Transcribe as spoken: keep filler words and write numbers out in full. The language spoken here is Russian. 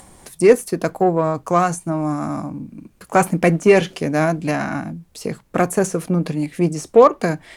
в детстве такого классного, классной поддержки, да, для всех процессов внутренних в виде спорта.